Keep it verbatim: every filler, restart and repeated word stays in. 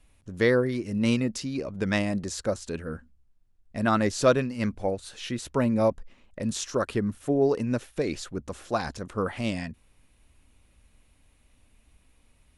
The very inanity of the man disgusted her, and on a sudden impulse she sprang up and struck him full in the face with the flat of her hand.